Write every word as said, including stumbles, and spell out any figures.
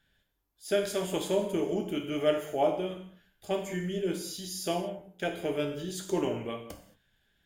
cinq cent soixante route de Valfroide, trente-huit mille six cent quatre-vingt-dix Colombes